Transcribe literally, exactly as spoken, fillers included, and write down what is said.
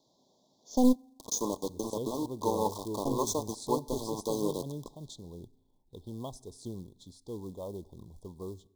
Es una pequeña blanca con hojas carnosas dispuestas en un tallerete. Unintentionally that he must assume that she still regarded him with aversion.